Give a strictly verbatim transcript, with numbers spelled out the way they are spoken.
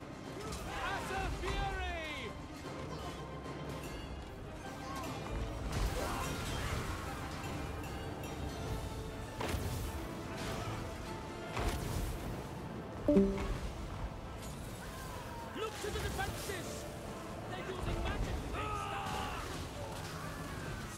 Utter fury! Look to the defenses! They're using magic things!